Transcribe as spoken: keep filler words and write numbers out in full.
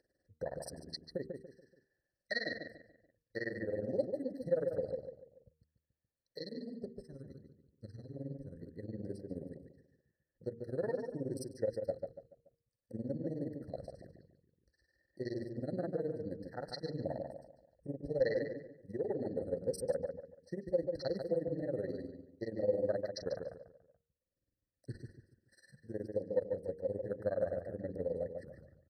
boxes too. And if you're looking carefully, in the party, the Halloween party in this movie, the girl who is dressed up in the maid costume is none other than Natasha Romanoff, who played, you'll remember her this part, she played Typhoid Mary in Elektra. There's the Lord was like, oh dear God, I have to remember Elektra.